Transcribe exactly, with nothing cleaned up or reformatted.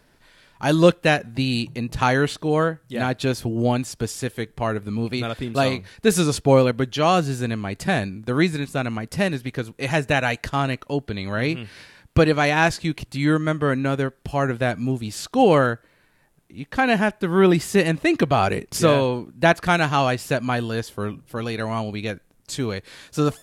I looked at the entire score, yeah. not just one specific part of the movie. Not a theme like, song. This is a spoiler, but Jaws isn't in my ten. The reason it's not in my ten is because it has that iconic opening, right? Mm-hmm. But if I ask you, do you remember another part of that movie score? You kind of have to really sit and think about it. So yeah. that's kind of how I set my list for, for later on when we get to it. So the